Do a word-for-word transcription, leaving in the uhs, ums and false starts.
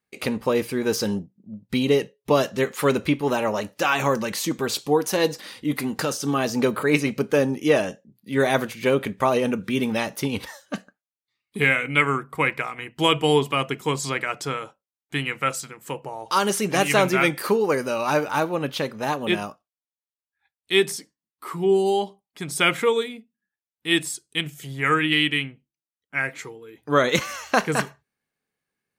can play through this and beat it, but there, for the people that are like diehard, like super sports heads, you can customize and go crazy, but then, yeah, your average Joe could probably end up beating that team. Yeah, it never quite got me. Blood Bowl is about the closest I got to being invested in football. Honestly, that even sounds that, even cooler, though. I I want to check that one it, out. It's cool conceptually. It's infuriating, actually. Right. Because